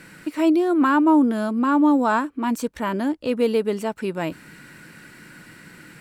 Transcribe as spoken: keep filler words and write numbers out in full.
बेखायनो मा मावनो मा मावा मानसिफ्रानो एभेलेबेल जाफैबाय।